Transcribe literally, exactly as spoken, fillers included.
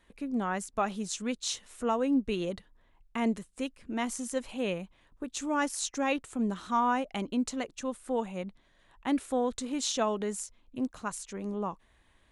recognized by his rich, flowing beard and the thick masses of hair which rise straight from the high and intellectual forehead and fall to his shoulders in clustering locks.